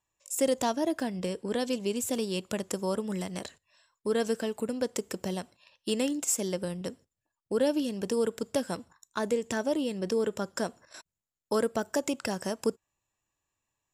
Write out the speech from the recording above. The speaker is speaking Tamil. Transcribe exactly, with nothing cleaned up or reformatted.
சிறு தவறு கண்டு உறவில் விரிசலை ஏற்படுத்துவோரும் உள்ளனர். உறவுகள் குடும்பத்துக்கு பலம், இணைந்து செல்ல வேண்டும். உறவு என்பது ஒரு புத்தகம், அதில் தவறு என்பது ஒரு பக்கம். ஒரு பக்கத்திற்காக புத்